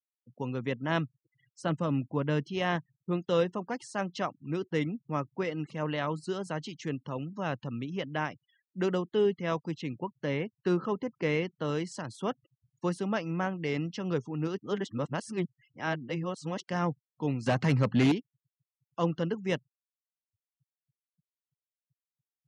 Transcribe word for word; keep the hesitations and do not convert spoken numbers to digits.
của người Việt Nam. Sản phẩm của The Thea hướng tới phong cách sang trọng, nữ tính, hòa quyện khéo léo giữa giá trị truyền thống và thẩm mỹ hiện đại, được đầu tư theo quy trình quốc tế từ khâu thiết kế tới sản xuất, với sứ mệnh mang đến cho người phụ nữ cao cùng giá thành hợp lý. Ông Tân Đức Việt